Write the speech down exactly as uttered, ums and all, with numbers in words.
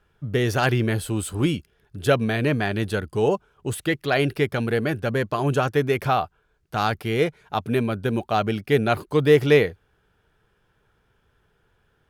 بیزاری محسوس ہوئی جب میں نے مینیجر کو اس کے کلائنٹ کے کمرے میں دبے پاؤں جاتے دیکھا تاکہ اپنے مدمقابل کے نرخ کو دیکھ لے۔